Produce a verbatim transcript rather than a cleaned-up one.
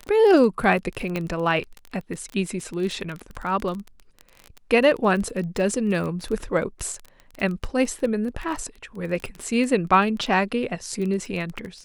"Boo!" cried the king in delight at this easy solution of the problem. "Get at once a dozen gnomes with ropes, and place them in the passage, where they can seize and bind Shaggy as soon as he enters.